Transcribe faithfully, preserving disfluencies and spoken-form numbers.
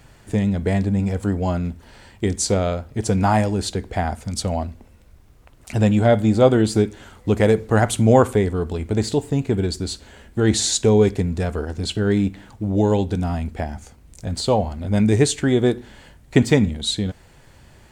thing, abandoning everyone. It's a, it's a nihilistic path, and so on. And then you have these others that look at it perhaps more favorably, but they still think of it as this very stoic endeavor, this very world-denying path, and so on. And then the history of it continues. You know,